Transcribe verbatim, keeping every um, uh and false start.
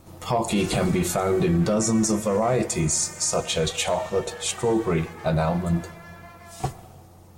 Pocky can be found in dozens of varieties, such as chocolate, strawberry, and almond.